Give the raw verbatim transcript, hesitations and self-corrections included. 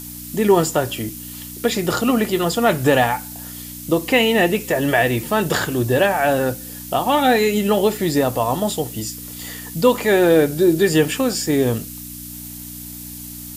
ديروا ان ستاتيو باش يدخلوه ليكيب ناسيونال الدراع. دونك كاين هذيك تاع المعرفه ندخلوا دراع. ils l'ont refusé apparemment son fils. Donc euh, deux, deuxième chose c'est